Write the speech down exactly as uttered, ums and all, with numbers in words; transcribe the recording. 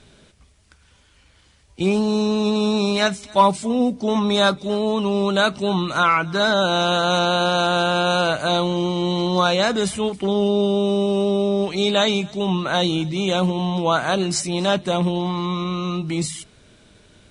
إن يثقفوكم يكونوا لكم أعداء ويبسطوا إليكم أيديهم وألسنتهم بالسوء